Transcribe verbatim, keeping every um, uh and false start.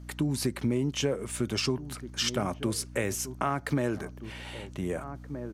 tausend Menschen für den Schutzstatus S angemeldet. Die